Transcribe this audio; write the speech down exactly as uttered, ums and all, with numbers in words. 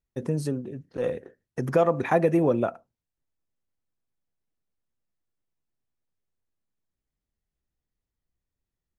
تنزل ت- تجرب الحاجة دي ولا لا؟